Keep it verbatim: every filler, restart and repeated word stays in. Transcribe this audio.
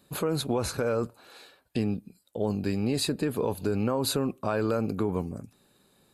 The conference was held in on the initiative of the Northern Ireland government.